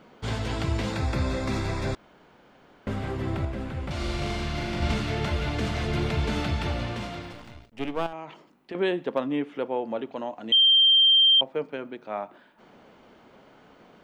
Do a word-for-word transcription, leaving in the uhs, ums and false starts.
Joliba T V Japanin filɛbaw Mali kɔnɔ ani fɛn fɛn bɛ ka